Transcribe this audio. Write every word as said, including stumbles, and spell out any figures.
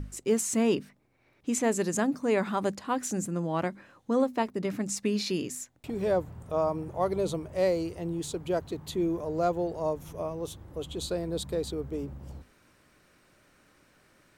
is safe. He says it is unclear how the toxins in the water will affect the different species. If you have um, organism A and you subject it to a level of, uh, let's, let's just say in this case it would be